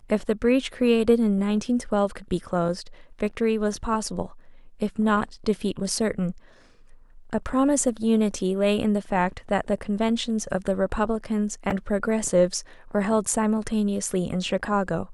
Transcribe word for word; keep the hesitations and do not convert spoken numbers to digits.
If the breach created in nineteen twelve could be closed, victory was possible. If not, defeat was certain. A promise of unity lay in the fact that the conventions of the Republicans and Progressives were held simultaneously in Chicago.